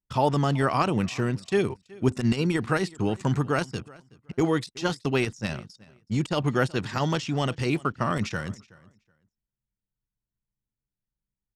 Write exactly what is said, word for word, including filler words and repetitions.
Call them on your auto insurance too with the Name Your Price tool from Progressive. It works just the way it sounds. You tell Progressive how much you want to pay for car insurance,